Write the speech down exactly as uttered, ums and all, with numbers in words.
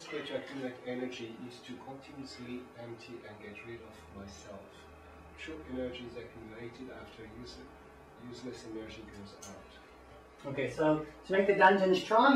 way to accumulate energy is to continuously empty and get rid of myself. True energy is accumulated after use, useless energy goes out. Okay, so to make the dungeon strong,